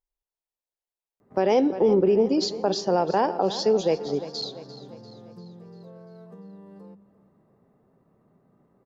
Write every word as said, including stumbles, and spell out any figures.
Farem un brindis per celebrar els seus èxits.